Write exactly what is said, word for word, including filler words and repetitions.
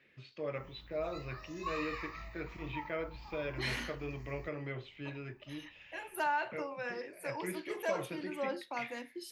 história pros caras aqui, né? E eu tenho que fingir cara de sério, né? Ficar dando bronca nos meus filhos aqui. Exato, velho. É, é o que teus filhos hoje fazem é